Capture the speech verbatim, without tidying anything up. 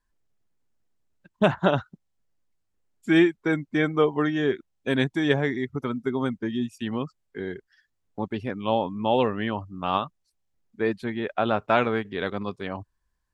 Sí, te entiendo, porque en este viaje que justamente te comenté que hicimos, eh, como te dije, no, no dormimos nada. De hecho, que a la tarde, que era cuando teníamos